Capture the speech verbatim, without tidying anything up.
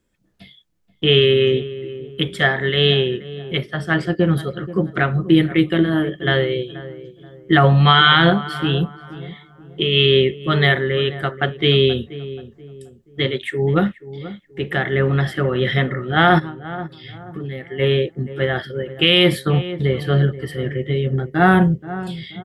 eh, echarle esta salsa que nosotros compramos bien rica, la, la de la ahumada, sí, eh, ponerle capas de, de lechuga, picarle unas cebollas en rodajas, ponerle un pedazo de queso, de esos de los que se derrite bien bacán,